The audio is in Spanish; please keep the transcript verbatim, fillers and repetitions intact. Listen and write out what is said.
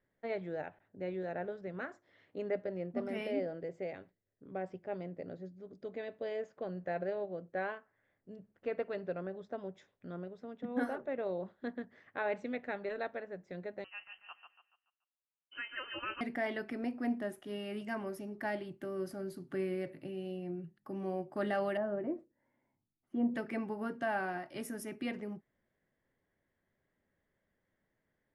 de ayudar, de ayudar a los demás, Ok. independientemente de dónde sean, básicamente. No sé, ¿tú, tú qué me puedes contar de Bogotá? Mm, ¿Qué te cuento? No me gusta mucho, no me gusta mucho Bogotá, pero a ver si me cambias la percepción que tengo. Acerca de lo que me cuentas, que digamos en Cali todos son súper eh, como colaboradores, siento que en Bogotá eso se pierde un